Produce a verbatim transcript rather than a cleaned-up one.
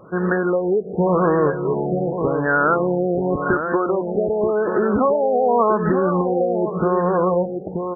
मिले थे शुक्र करे इहो भी मिले थो।